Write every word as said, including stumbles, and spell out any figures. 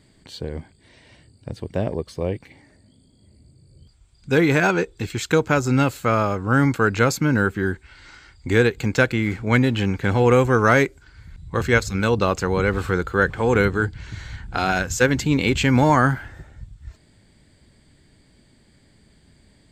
So that's what that looks like. There you have it. If your scope has enough uh, room for adjustment, or if you're good at Kentucky windage and can hold over right, or if you have some mil dots or whatever for the correct holdover, uh, seventeen H M R